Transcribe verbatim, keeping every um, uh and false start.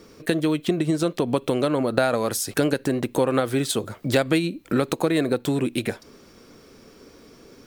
kan jawo cindi hin zanto botto ngano ma dara warsi kanga tendi coronavirus ga jabay lotto koryen ga turu iga